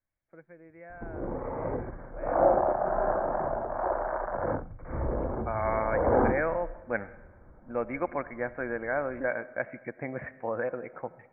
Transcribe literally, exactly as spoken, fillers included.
preferiría... Ah, yo creo, bueno, lo digo porque ya soy delgado, ya así que tengo ese poder de comer.